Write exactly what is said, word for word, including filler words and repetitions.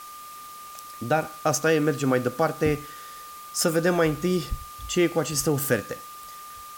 Dar asta e, mergem mai departe, să vedem mai întâi ce e cu aceste oferte.